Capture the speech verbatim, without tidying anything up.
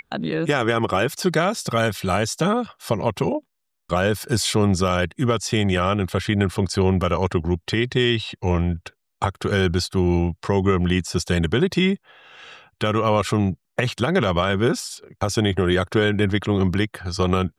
Adios. Ja, wir haben Ralf zu Gast, Ralf Leister von Otto. Ralf ist schon seit über zehn Jahren in verschiedenen Funktionen bei der Otto Group tätig und aktuell bist du Program Lead Sustainability. Da du aber schon echt lange dabei bist, hast du nicht nur die aktuellen Entwicklungen im Blick, sondern